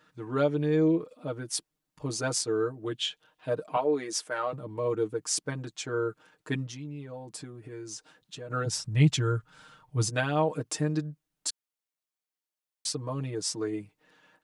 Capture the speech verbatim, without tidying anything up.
the revenue of its possessor, which had always found a mode of expenditure congenial to his generous nature, was now attended to parsimoniously,